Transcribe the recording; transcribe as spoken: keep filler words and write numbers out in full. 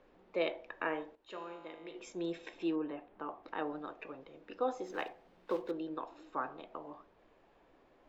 that I join that makes me feel left out, I will not join them because it's like totally not fun at all.